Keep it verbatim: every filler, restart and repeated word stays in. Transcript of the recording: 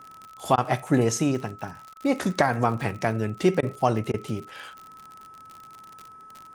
ความ accuracy ต่างๆนี่คือการวางแผนการเงินที่เป็น qualitative